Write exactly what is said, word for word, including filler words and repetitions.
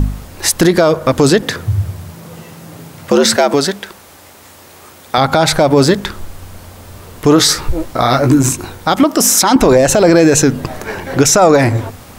स्त्री का अपोजिट, पुरुष का अपोजिट, आकाश का अपोजिट, पुरुष। आप लोग तो शांत हो गए, ऐसा लग रहा है जैसे गुस्सा हो गए हैं।